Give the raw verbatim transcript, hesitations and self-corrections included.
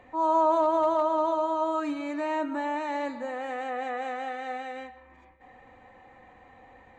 Oy ile mele